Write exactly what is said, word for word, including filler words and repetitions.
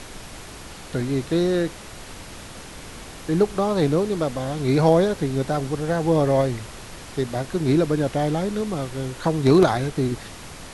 Tại vì cái cái lúc đó thì nếu như mà bà nghỉ hôi á, thì người ta cũng ra vừa rồi, thì bạn cứ nghĩ là bên nhà trai lấy, nếu mà không giữ lại thì